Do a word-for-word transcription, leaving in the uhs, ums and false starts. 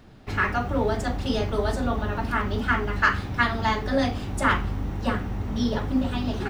ค่ะก็กลัวว่าจะเพลียกลัวว่าจะลงมารับประทานไม่ทันนะคะทางโรงแรมก็เลยจัดอย่างดีเอาขึ้นไปให้เลยค่ะ